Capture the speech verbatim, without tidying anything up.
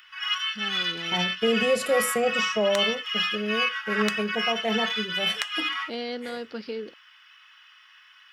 Ai, ai. Tem dias que eu sento e choro, porque eu não tenho tanta alternativa. É, não, é porque